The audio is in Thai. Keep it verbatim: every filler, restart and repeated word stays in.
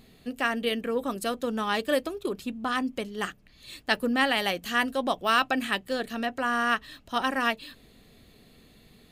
การเรียนรู้ของเจ้าตัวน้อยก็เลยต้องอยู่ที่บ้านเป็นหลักแต่คุณแม่หลายๆท่านก็บอกว่าปัญหาเกิดค่ะแม่ปลาเพราะอะไร